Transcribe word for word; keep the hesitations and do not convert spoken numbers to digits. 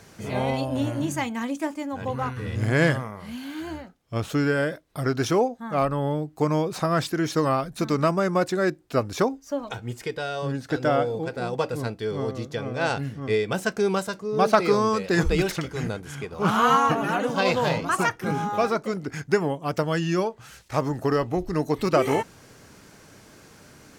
にさいなりたての子が、ねあそれであれでしょ、はい、あのこの探してる人がちょっと名前間違えてたんでしょ、そうあ見つけた見つけた方小畑さんというおじいちゃんが、うんうんえー、まさくんまさくんまさくんって言ってよしきくんなんですけどあなるほど、はいはい、まさくんまさくんってでも頭いいよ多分これは僕のことだろ